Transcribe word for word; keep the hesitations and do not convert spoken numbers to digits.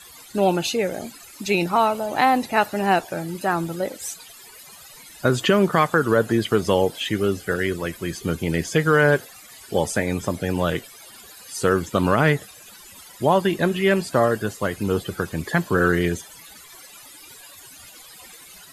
Norma Shearer, Jean Harlow, and Katharine Hepburn down the list. As Joan Crawford read these results, she was very likely smoking a cigarette while saying something like, "Serves them right." While the M G M star disliked most of her contemporaries,